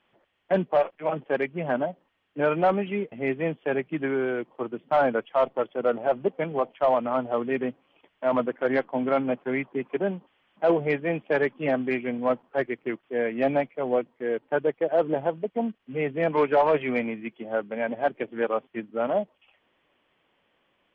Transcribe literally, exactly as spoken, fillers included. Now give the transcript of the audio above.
هن پارتیوان سرکی هنه نرنامجی هزین سرکی د کردستان دا چهار پارچه را لحف دکن وقت چاوان هان هولی آمده کاریا کنگران نکوی تکرن او هزین سرکی هم بیجن وقت پاکه که ینک وقت تدک او لحف دکن هزین روجاوا جوینیزی که هر بن یعنی هر کس به راستی زنه